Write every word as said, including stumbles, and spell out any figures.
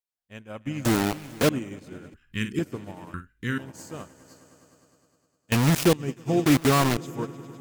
and Abihud, Eleazar, and Ithamar, Aaron's sons. And you shall make holy garments for